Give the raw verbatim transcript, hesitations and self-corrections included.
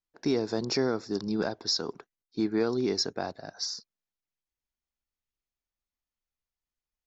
Like the Avenger of the new episode, he really is a badass.